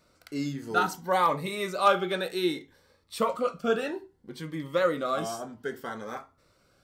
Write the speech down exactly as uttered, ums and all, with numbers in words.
Evil. That's brown. He is either going to eat chocolate pudding, which would be very nice. Uh, I'm a big fan of that.